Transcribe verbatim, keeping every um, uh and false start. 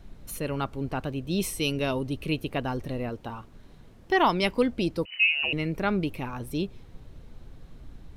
essere una puntata di dissing o di critica ad altre realtà, però mi ha colpito in entrambi i casi